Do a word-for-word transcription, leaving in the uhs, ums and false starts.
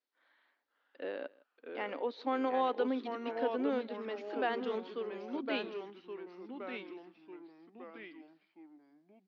Ee, yani o sonra yani o adamın o gidip bir kadını öldürmesi bence onun sorumluluğu değil. Sorumluluğu değil.